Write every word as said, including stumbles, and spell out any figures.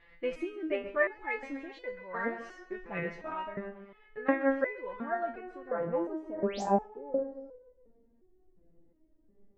"They seem to think five quite sufficient, Horace," replied his father, "and I'm afraid we'll hardly consider it necessary to ask yours."